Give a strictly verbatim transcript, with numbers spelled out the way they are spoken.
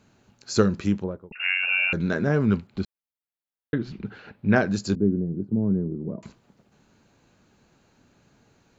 certain people like not, not even the, the not just the bigger names, the smaller names as well.